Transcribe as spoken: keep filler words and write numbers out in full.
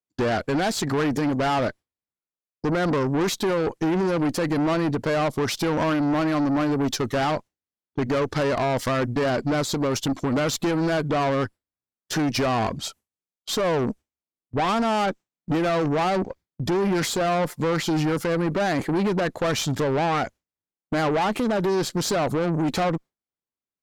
debt. And that's the great thing about it. Remember, we're still, even though we're taking money to pay off, we're still earning money on the money that we took out to go pay off our debt. And that's the most important. That's giving that dollar two jobs. So why not, you know, why do it yourself versus your family bank? And we get that question a lot. Now, why can't I do this myself? Well, we talked